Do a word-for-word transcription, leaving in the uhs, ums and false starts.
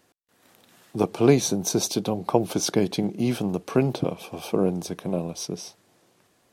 The police insisted on confiscating even the printer for forensic analysis.